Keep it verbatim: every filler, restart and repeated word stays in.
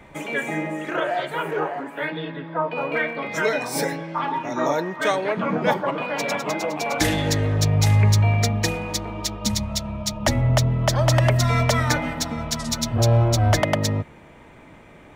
lancar